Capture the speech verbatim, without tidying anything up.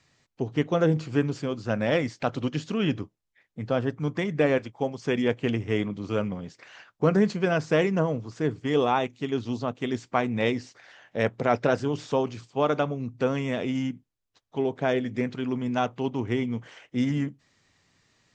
Porque quando a gente vê no Senhor dos Anéis, está tudo destruído. Então a gente não tem ideia de como seria aquele reino dos anões. Quando a gente vê na série, não. Você vê lá que eles usam aqueles painéis é, para trazer o sol de fora da montanha e colocar ele dentro, iluminar todo o reino. E